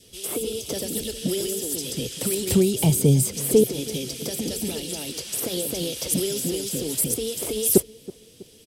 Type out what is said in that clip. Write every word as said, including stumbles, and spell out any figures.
See doesn't look will sort it. Three three S's. See doesn't doesn't right right. Say it say it will will sort it. See it see it.